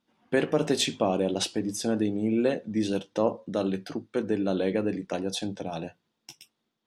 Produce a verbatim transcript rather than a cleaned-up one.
Per partecipare alla Spedizione dei Mille disertò dalle truppe della Lega dell'Italia centrale.